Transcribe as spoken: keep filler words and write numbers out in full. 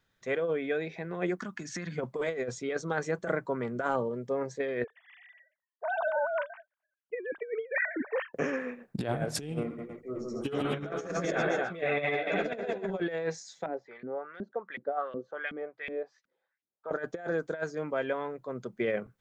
Pero y yo dije, no, yo creo que Sergio puede, así es más, ya te he recomendado, entonces... Ya, sí. Yo... Entonces, mira, mira, mira, Google es fácil, ¿no? No es complicado, solamente es corretear detrás de un balón con tu pie.